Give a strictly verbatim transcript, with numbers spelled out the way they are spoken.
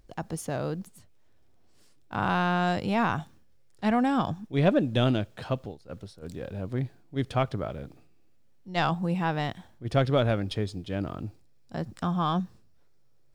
episodes. Uh, yeah. I don't know. We haven't done a couples episode yet, have we? We've talked about it. No, we haven't. We talked about having Chase and Jen on. Uh huh.